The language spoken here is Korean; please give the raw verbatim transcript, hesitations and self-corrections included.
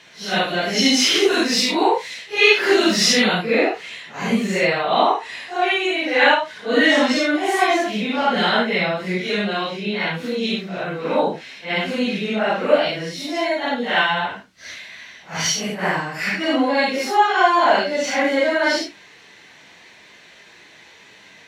드시라보다 대신 치킨도 드시고 케이크도 드실 만큼 많이 드세요. 서민님인데요. 오늘 점심은 회사에서 비빔밥 나왔네요. 들기름 넣어 비빔 양푼이 비빔밥으로 양푼이 비빔밥으로 에너지 충전했답니다. 맛있겠다. 가끔 뭔가 이렇게 소화가 잘 되려나 싶